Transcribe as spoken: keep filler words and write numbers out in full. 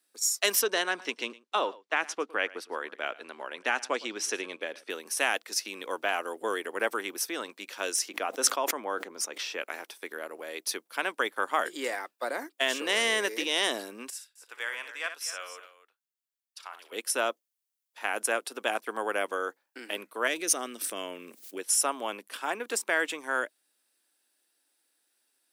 And so then I'm thinking, oh, that's what Greg was worried about in the morning. That's why he was sitting in bed feeling sad because he, or bad or worried or whatever he was feeling, because he got this call from work and was like, shit, I have to figure out a way to kind of break her heart. Yeah, but actually... And then at the end, at the very end of the episode, Tanya wakes up, pads out to the bathroom or whatever, mm. and Greg is on the phone with someone kind of disparaging her.